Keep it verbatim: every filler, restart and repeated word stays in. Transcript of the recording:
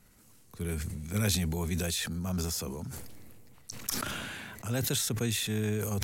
które wyraźnie było widać, mamy za sobą. Ale też chcę powiedzieć o